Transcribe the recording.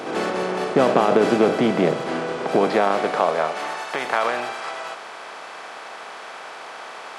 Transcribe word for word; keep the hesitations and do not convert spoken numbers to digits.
要拔的这个地点，国家的考量对台湾